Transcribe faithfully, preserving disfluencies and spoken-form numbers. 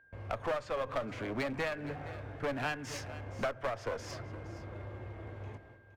across our country. We intend to enhance that process.